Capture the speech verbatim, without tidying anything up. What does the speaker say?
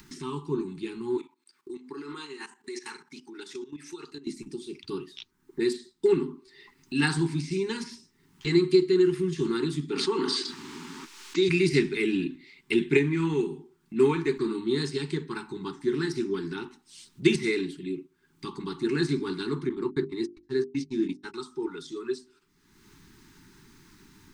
El Estado colombiano hoy, un problema de desarticulación muy fuerte en distintos sectores. Entonces, uno, las oficinas tienen que tener funcionarios y personas. Stiglitz, el, el, el premio Nobel de Economía, decía que para combatir la desigualdad, dice él en su libro, para combatir la desigualdad lo primero que tienes que hacer es visibilizar las poblaciones